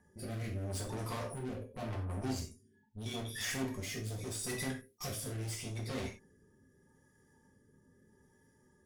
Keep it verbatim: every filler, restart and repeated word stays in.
Відповідно закликав уряд пана Малізі діяти швидко, щоб захистити австралійських дітей.